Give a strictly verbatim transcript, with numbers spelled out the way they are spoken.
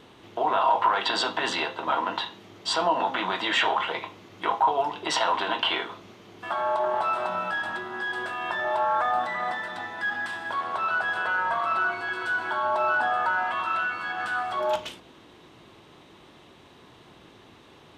All our operators are busy at the moment. Someone will be with you shortly. Your call is held in a queue.